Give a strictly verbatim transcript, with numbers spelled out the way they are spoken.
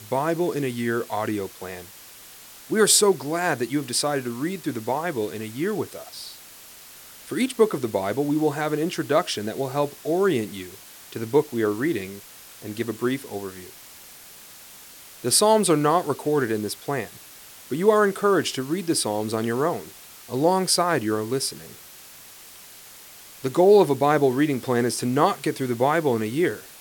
Bible in a Year audio plan. We are so glad that you have decided to read through the Bible in a year with us. For each book of the Bible, we will have an introduction that will help orient you to the book we are reading and give a brief overview. The Psalms are not recorded in this plan, but you are encouraged to read the Psalms on your own, alongside your listening. The goal of a Bible reading plan is to not get through the Bible in a year,